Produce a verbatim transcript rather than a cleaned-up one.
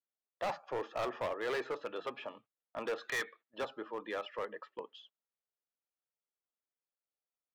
Task Force Alpha realizes the deception and escape just before the asteroid explodes.